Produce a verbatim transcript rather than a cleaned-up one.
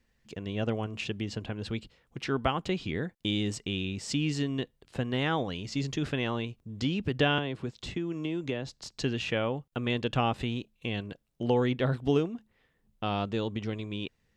and the other one should be sometime this week. What you're about to hear is a season finale, season two finale, deep dive with two new guests to the show, Amanda Toffee and Lori Darkbloom. Uh, they'll be joining me